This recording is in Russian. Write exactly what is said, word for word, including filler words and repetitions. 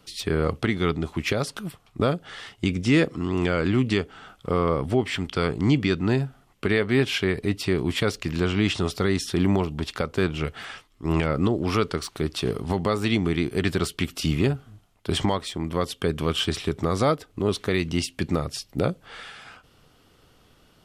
пригородных участков, да, и где люди, в общем-то, не бедные, приобретшие эти участки для жилищного строительства или, может быть, коттеджи, ну, уже, так сказать, в обозримой ретроспективе, то есть максимум двадцать пять - двадцать шесть лет назад, но скорее десять - пятнадцать, да,